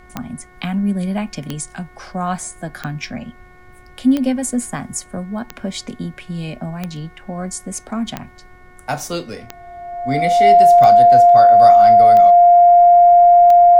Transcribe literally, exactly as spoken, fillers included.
lines and related activities across the country. Can you give us a sense for what pushed the E P A O I G towards this project? Absolutely. We initiated this project as part of our ongoing